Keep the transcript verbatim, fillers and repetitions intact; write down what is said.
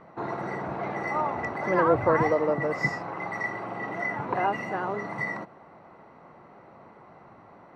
I'm going to record a little of this. Yeah, sounds.